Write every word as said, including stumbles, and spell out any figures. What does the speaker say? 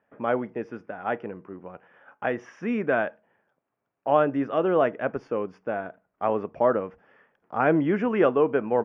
my weaknesses that I can improve on. I see that on these other like episodes that I was a part of, I'm usually a little bit more